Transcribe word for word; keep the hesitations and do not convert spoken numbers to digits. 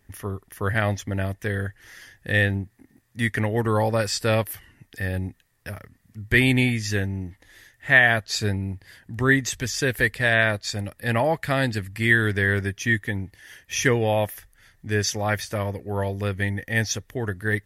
for, for houndsmen out there. And you can order all that stuff, and uh, beanies and hats and breed-specific hats and, and all kinds of gear there that you can show off this lifestyle that we're all living and support a great